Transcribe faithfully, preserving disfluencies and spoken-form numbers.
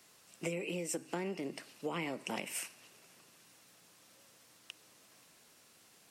There is abundant wildlife.